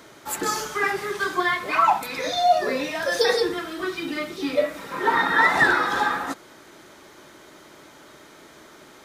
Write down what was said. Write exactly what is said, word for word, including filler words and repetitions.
Friends with the black dog here. We are the sisters and we wish you good cheer.